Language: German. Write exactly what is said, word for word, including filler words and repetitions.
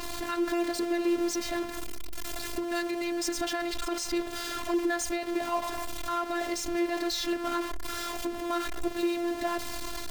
Lang hält das Überleben sicher. Unangenehm ist es wahrscheinlich trotzdem und nass werden wir auch, aber es mildert das Schlimme ab und macht Probleme, da